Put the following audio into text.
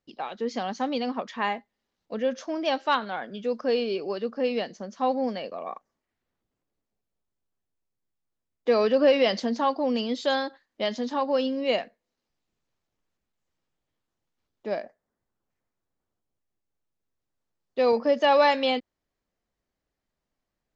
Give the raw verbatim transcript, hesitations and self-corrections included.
的就行了，小米那个好拆，我这充电放那儿，你就可以，我就可以远程操控那个了。对，我就可以远程操控铃声，远程操控音乐。对，对，我可以在外面。